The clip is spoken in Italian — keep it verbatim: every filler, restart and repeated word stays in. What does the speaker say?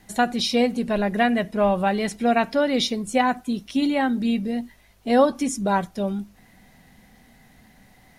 stati scelti per la grande prova gli esploratori e scienziati Kilian Beebe e Otis Barton.